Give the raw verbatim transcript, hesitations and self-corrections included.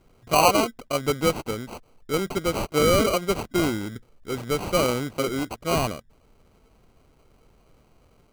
Product of the distance into the square of the speed is the same for each planet.